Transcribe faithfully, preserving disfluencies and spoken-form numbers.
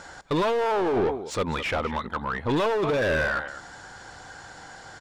Hello! Suddenly shouted Montgomery. Hello there!